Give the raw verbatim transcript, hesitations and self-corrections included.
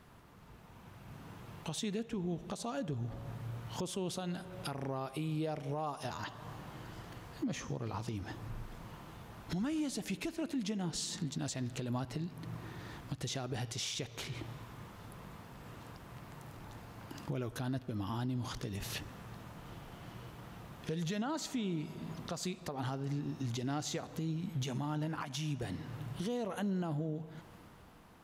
قصيدته قصائده خصوصا الرائية الرائعة المشهورة العظيمة مميزة في كثرة الجناس. الجناس يعني الكلمات المتشابهة الشكل ولو كانت بمعاني مختلفة. الجناس في قصيدة طبعا هذا الجناس يعطي جمالا عجيبا، غير أنه